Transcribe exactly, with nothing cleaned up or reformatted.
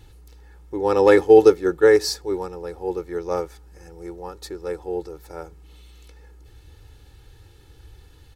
We want to lay hold of your grace. We want to lay hold of your love. And we want to lay hold of uh,